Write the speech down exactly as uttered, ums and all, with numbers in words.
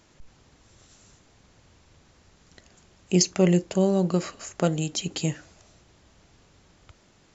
из политологов в политики